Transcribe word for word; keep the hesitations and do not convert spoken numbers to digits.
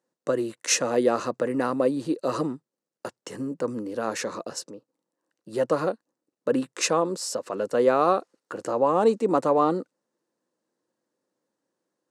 परीक्षायाः परिणामैः अहम् अत्यन्तं निराशः अस्मि, यतः परीक्षां सफलतया कृतवानिति मतवान्।